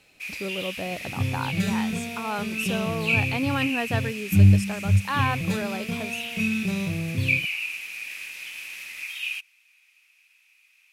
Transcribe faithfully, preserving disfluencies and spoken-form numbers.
to a little bit about that. Yes. Um, so anyone who has ever used like the Starbucks app or like has